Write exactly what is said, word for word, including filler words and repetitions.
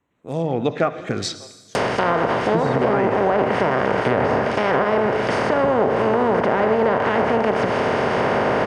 Oh, look up, because this is why. White fans, and I'm so moved. I mean, I think it's